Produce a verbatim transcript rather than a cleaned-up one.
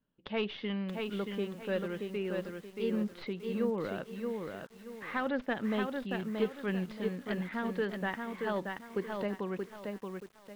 looking further afield into Europe. How does that make you different, and, and how does that help with stable return?